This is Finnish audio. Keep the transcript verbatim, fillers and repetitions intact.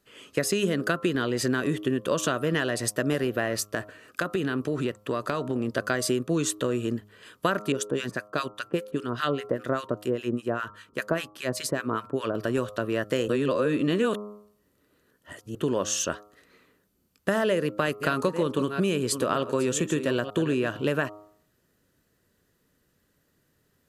ja siihen kapinallisena yhtynyt osa venäläisestä meriväestä kapinan puhjettua kaupungin takaisiin puistoihin, vartiostojensa kautta ketjuna halliten rautatielinjaa ja kaikkia sisämaan puolelta johtavia teitä tulossa. Pääleiripaikkaan kokoontunut miehistö alkoi jo sytytellä tulia levä.